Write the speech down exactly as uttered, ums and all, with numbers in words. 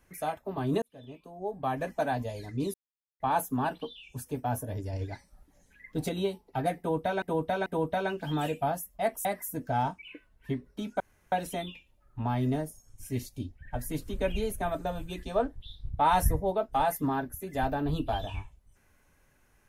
साठ को माइनस कर दें तो वो बॉर्डर पर आ जाएगा, मीन्स पास मार्क उसके पास रह जाएगा। तो चलिए अगर टोटल टोटल टोटल अंक हमारे पास एक्स एक्स का फिफ्टी परसेंट माइनस सिक्सटी, अब सिक्सटी कर दिए, इसका मतलब अब ये केवल पास होगा, पास मार्क से ज्यादा नहीं पा रहा।